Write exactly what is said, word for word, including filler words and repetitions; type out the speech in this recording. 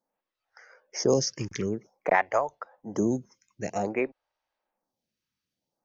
Shows include CatDog, Doug the Angry